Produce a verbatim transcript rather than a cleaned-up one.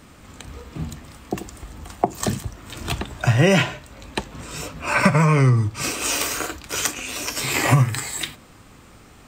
اهي